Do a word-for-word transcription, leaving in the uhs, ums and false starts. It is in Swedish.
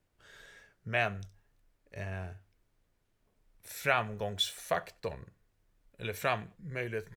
Men eh, framgångsfaktorn eller fram, möjlighet